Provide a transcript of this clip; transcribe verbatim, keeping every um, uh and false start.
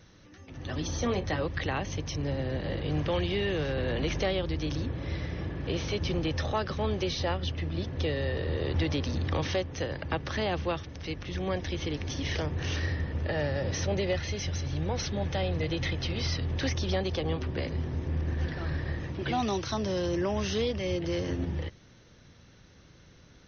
Alors ici on est à Okla, c'est une, une banlieue euh, à l'extérieur de Delhi et c'est une des trois grandes décharges publiques euh, de Delhi. En fait, après avoir fait plus ou moins de tri sélectif, euh, sont déversés sur ces immenses montagnes de détritus tout ce qui vient des camions poubelles. Donc là on est en train de longer des... des...